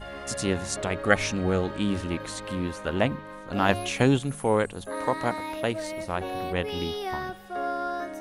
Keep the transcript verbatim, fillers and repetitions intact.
This digression will easily excuse the length, and I have chosen for it as proper a place as I could readily find.